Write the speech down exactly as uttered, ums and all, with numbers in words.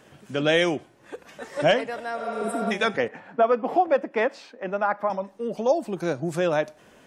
De leeuw. Hey? Nee, dat nou niet. Oké. Okay. Nou, het begon met de Cats en daarna kwam een ongelofelijke hoeveelheid